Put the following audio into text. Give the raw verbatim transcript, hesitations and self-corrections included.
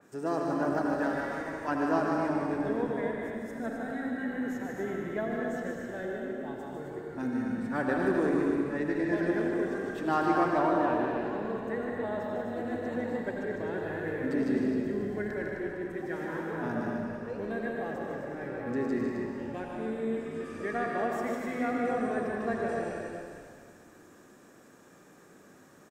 हज़ार बंदा सानू जाना पाँच हज़ार नहीं आउंदे साडे इंडिया में सिलसिला है पासपोर्ट हाँ जी साडे में कोई नहीं तो कहते चुनाव की घंटा हो जाए पासपोर्ट लेने जिन्हें बच्चे बाहर है जी जी ऊपर कंट्री जिथे जाना हाँ जी उन्होंने पासपोर्ट बनाया जी जी बाकी जेड़ा बहुत सिक्सटी आ वो चलता जा रहा है